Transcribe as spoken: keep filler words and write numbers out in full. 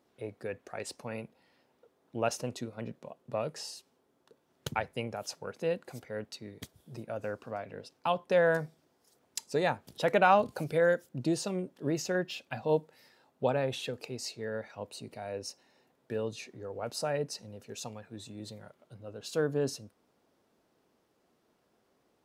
a good price point, less than two hundred bucks, I think that's worth it compared to the other providers out there. So yeah, check it out, compare it, do some research. I hope what I showcase here helps you guys build your websites. And if you're someone who's using another service and